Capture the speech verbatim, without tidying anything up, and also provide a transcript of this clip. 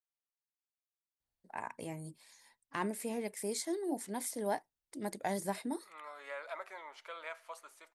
أبقى يعني اعمل فيها ريلاكسيشن وفي نفس الوقت ما تبقاش زحمة. آه، يعني الاماكن المشكله اللي هي في فصل الصيف